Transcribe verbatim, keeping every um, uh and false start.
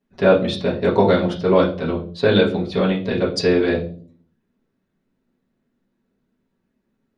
Teadmiste ja kogemuste loetelu. Selle funktsiooni täidab C V.